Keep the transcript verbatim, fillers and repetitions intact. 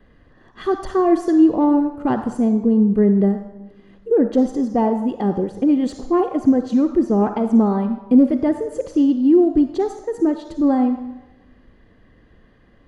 "How tiresome you are!" cried the sanguine Brenda. "You are just as bad as the others, and it is quite as much your bazaar as mine, and if it doesn't succeed you will be just as much to blame."